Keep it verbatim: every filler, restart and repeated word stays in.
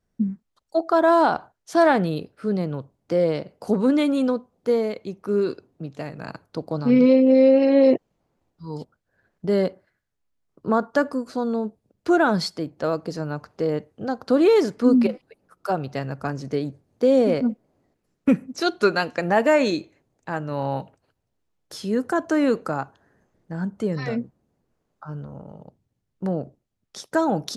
うん。ここからさらに船乗って小舟に乗っていくみたいなとこなんですへえ。けど、で、全くそのプランしていったわけじゃなくて、なんかとりあえずプーケうん。ット行くかみたいな感じで行って、うん。ちょっとなんか長い、あの、休暇というか、なんて言うんだろう。はい。あの、もう期間を決